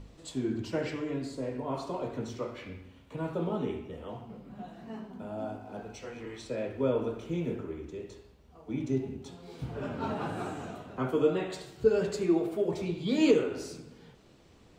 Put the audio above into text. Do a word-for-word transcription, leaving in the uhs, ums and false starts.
to the Treasury and said, well, I've started construction, can I have the money now? Uh, and the Treasury said, well, the King agreed it, we didn't. And for the next thirty or forty years,